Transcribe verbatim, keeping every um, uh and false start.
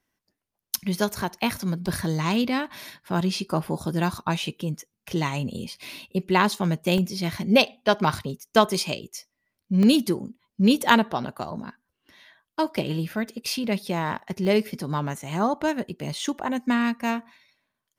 Dus dat gaat echt om het begeleiden van risicovol gedrag als je kind klein is. In plaats van meteen te zeggen, nee, dat mag niet, dat is heet. Niet doen, niet aan de pannen komen. Oké, okay, lieverd, ik zie dat je het leuk vindt om mama te helpen. Ik ben soep aan het maken.